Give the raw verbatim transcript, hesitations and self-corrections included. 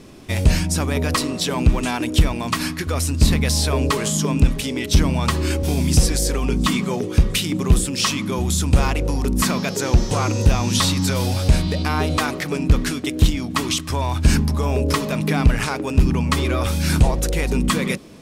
사회가 진정 원하는 경험, 그것은 책에선 볼 수 없는 비밀 정원. 몸이 스스로 느끼고 피부로 숨쉬고 손발이 부르터가 더 아름다운 시도. 내 아이만큼은 더 크게 키우고 싶어. 무거운 부담감을 학원으로 밀어 어떻게든 되겠